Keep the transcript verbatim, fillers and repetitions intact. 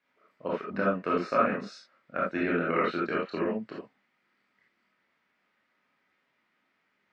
of Dental Science at the University of Toronto.